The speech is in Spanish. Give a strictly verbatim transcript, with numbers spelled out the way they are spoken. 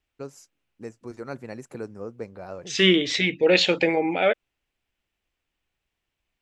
Los, les pusieron al final es que los nuevos Vengadores. Sí, sí, por eso tengo... a ver,